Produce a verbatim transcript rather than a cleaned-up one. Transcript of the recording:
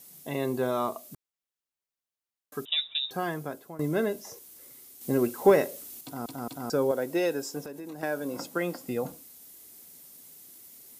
and uh, for time, about twenty minutes, and it would quit. Uh, uh, so what I did is, since I didn't have any spring steel,